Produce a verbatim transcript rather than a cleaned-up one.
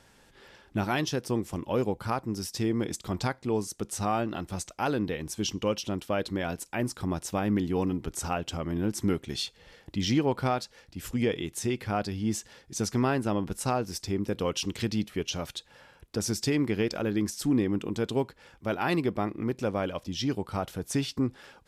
Nach Einschätzung von Euro-Kartensysteme ist kontaktloses Bezahlen an fast allen der inzwischen deutschlandweit mehr als eins Komma zwei Millionen Bezahlterminals möglich. Die Girocard, die früher E C-Karte hieß, ist das gemeinsame Bezahlsystem der deutschen Kreditwirtschaft. Das System gerät allerdings zunehmend unter Druck, weil einige Banken mittlerweile auf die Girocard verzichten